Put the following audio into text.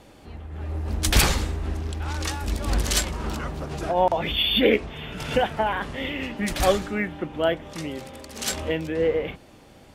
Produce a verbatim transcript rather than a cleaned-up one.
Oh shit! His uncle is the blacksmith, and uh,